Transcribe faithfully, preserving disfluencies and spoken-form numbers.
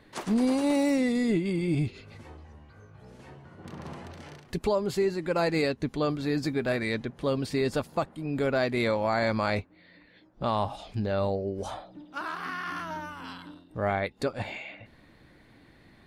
Diplomacy is a good idea. Diplomacy is a good idea. Diplomacy is a fucking good idea. Why am I... Oh, no. Ah! Right. Don't...